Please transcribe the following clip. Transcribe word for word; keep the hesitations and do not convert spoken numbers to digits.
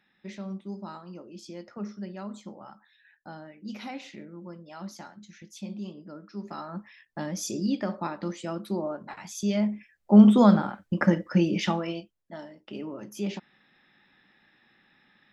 学生租房有一些特殊的要求啊。呃，一开始如果你要想就是签订一个住房呃协议的话，都需要做哪些工作呢？你可可以稍微呃给我介绍。